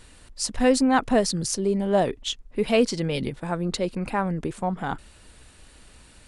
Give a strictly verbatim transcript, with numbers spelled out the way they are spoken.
Supposing that person was Selina Loach, who hated Amelia for having taken Caranby from her.